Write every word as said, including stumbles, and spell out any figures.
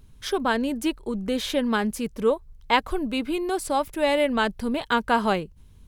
নিজস্ব বাণিজ্যিক উদ্দেশ্যের মানচিত্র এখন বিভিন্ন সফ্টওয়্যারের মাধ্যমে আঁকা হয়।